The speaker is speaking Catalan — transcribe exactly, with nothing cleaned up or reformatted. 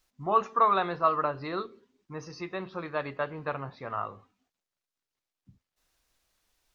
Molts problemes al Brasil necessiten solidaritat internacional.